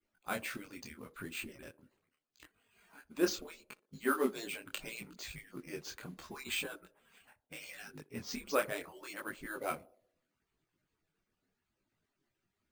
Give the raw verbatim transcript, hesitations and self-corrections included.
I truly do appreciate it. This week, Eurovision came to its completion, and it seems like I only ever hear about